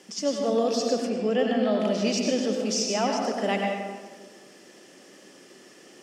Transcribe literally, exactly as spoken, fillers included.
Si els valors que figuren en els registres oficials de caràcter